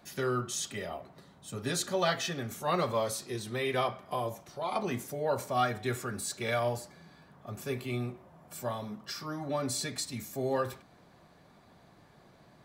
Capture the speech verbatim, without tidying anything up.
third scale. So this collection in front of us is made up of probably four or five different scales. I'm thinking from true one sixty-fourth